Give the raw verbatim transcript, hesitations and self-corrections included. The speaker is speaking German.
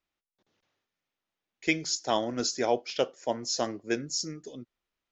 Kingstown ist die Hauptstadt von Sankt Vincent und